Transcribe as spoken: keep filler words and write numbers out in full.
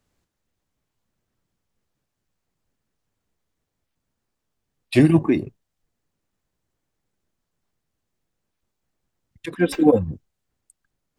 じゅうろくい。めちゃくちゃすごいね。